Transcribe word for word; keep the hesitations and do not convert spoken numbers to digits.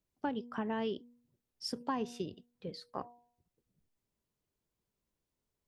ぱり辛い、スパイシーですか？